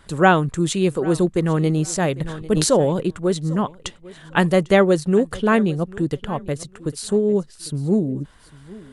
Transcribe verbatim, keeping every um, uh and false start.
round to see if it was open on any side, but he saw it was not, and that there was no climbing up to the top as it was so smooth.